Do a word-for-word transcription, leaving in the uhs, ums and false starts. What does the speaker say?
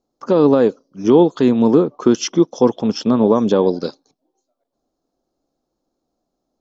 ылайык жол кыймылы көчкү коркунучунан улам жабылды.